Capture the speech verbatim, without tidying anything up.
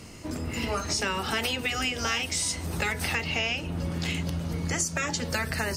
So Honey really likes third cut hay. This batch of third cut is